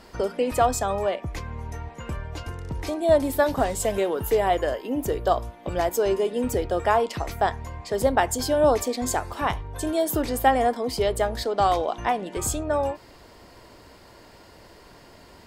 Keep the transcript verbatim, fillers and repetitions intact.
和黑椒香味。今天的第三款献给我最爱的鹰嘴豆，我们来做一个鹰嘴豆咖喱炒饭。首先把鸡胸肉切成小块，今天素质三连的同学将收到我爱你的心哦。